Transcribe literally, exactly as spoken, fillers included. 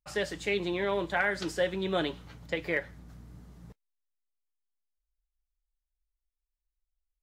process of changing your own tires and saving you money. Take care.